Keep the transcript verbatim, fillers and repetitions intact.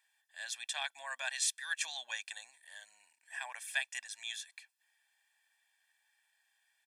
as we talk more about his spiritual awakening and how it affected his music.